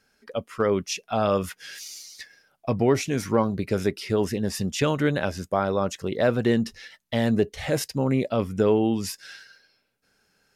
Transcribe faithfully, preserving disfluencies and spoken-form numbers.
approach of abortion is wrong because it kills innocent children, as is biologically evident, and the testimony of those